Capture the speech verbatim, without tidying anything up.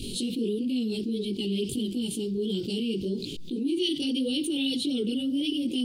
Chef फिरून घ्यावात म्हणजे त्याला एक सारखा असा गोल आकार येतो. तुम्ही जर का दिवाळी फराळाची ऑर्डर वगैरे घेत